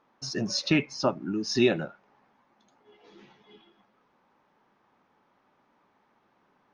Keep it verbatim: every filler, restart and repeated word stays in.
in states of Louisiana.